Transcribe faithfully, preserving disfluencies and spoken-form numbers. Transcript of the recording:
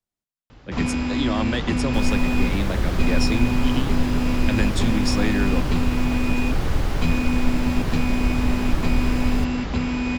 Like it's, you know, I'm, it's almost like a game, like I'm guessing. And then two weeks later, they'll